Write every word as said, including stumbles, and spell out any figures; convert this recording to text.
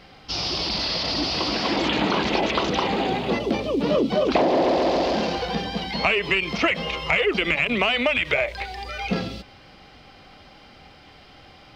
I've been tricked. I'll demand my money back.